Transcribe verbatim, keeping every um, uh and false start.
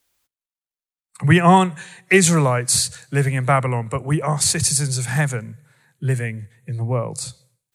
We aren't Israelites living in Babylon, but we are citizens of heaven living in the world.